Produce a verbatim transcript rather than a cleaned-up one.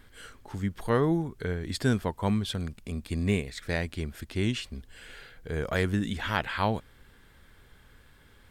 Kunne vi prøve, øh, i stedet for at komme med sådan en generisk færdig gamification, øh, og jeg ved, I har et hav